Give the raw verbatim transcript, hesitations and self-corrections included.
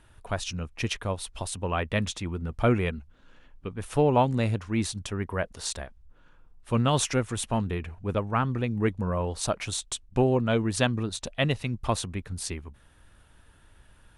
question of Chichakov's possible identity with Napoleon, but before long they had reason to regret the step, for Nozdrev responded with a rambling rigmarole such as bore no resemblance to anything possibly conceivable.